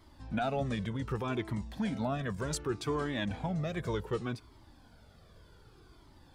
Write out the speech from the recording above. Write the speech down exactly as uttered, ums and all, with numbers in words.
Not only do we provide a complete line of respiratory and home medical equipment,